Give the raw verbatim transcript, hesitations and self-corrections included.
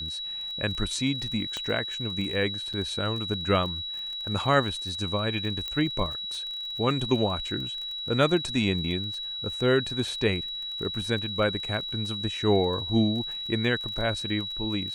and proceed to the extraction of the eggs to the sound of the drum, and the harvest is divided into three parts, one to the watchers, another to the Indians, a third to the state, represented by the captains of the shore, who, in their capacity of police,